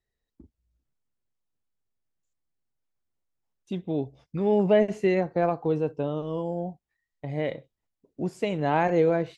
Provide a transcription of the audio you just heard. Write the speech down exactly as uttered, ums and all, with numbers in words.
Tipo, não vai ser aquela coisa tão. É, o cenário, eu acho